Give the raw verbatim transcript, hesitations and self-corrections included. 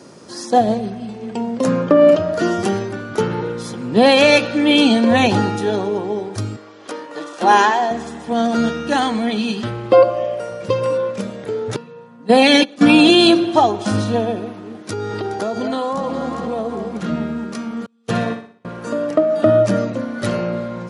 Say, so make me an angel that flies from Montgomery. Make me a poster of an old road.